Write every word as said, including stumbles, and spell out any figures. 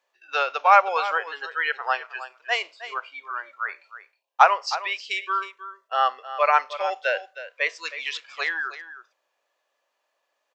the, the Bible is written in the three different languages. The main two are Hebrew and Greek. I don't speak Hebrew, um, but I'm told that basically if you just clear your